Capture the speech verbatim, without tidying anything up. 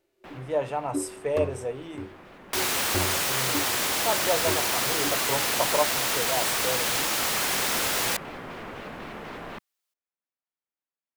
viajar nas férias aí. Sabe, viajar na família, tá pronto, tá próximo de chegar as férias aí.